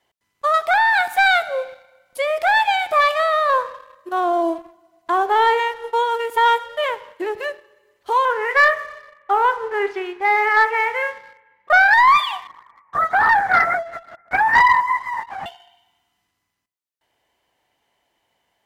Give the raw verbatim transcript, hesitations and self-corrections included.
お母さん、疲れたよ。もう、暴れん坊さんね。ふふ。ほら、おんぶしてあげる。わーい、お母さん。